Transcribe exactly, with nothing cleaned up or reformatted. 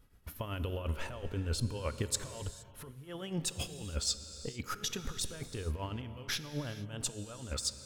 find a lot of help in this book. It's called From Healing to Wholeness, a Christian Perspective on Emotional and Mental Wellness.